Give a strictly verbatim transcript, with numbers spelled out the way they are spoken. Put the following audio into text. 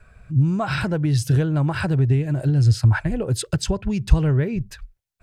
ما حدا بيستغلنا، ما حدا بيضايقنا الا اذا سمحنا له. it's, it's what we tolerate.